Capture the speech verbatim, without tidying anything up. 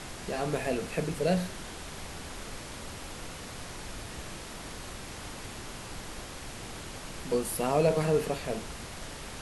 يا عم حلو، بتحب الفراخ؟ بص هقول لك واحده بالفراخ حلو.